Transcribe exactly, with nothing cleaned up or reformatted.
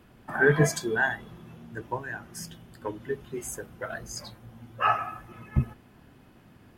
“Where is it lying?” the boy asked, completely surprised.